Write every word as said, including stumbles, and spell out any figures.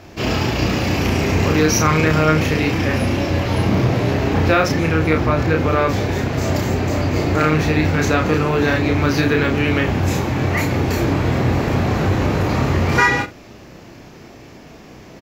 और ये सामने हरम शरीफ है। पचास मीटर के फासले पर आप हरम शरीफ में दाखिल हो जाएंगे, मस्जिद नबवी में।